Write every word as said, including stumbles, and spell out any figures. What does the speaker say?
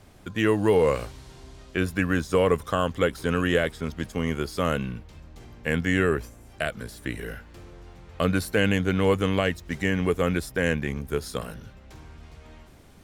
The aurora is the result of complex interreactions between the sun and the Earth's atmosphere. Understanding the northern lights begin with understanding the sun.